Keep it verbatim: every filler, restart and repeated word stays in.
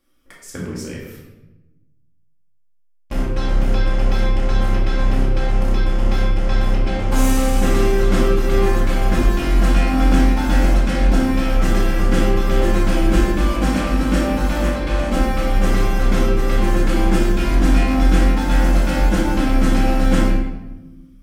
SimpliSafe.